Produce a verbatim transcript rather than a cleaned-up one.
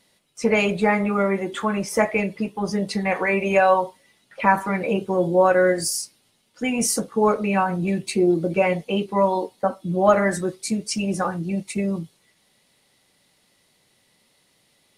Today, January the twenty-second, People's Internet Radio, Catherine April Waters. Please support me on YouTube. Again, April Waters with two T's on YouTube.